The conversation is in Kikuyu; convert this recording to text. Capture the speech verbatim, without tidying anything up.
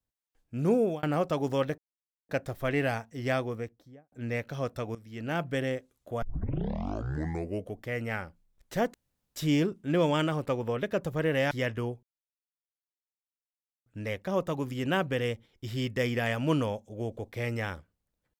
nũ wanahota gũthondeka tabarĩra ya gũthekia na ĩkahota gũthiĩ na mbere kwa mũno gũkũ Kenya. Churchill nĩwe wanahota gũthondeka tabarĩra ya andũ na ĩkahota gũthiĩ na mbere ihinda iraya mũno gũkũ Kenya.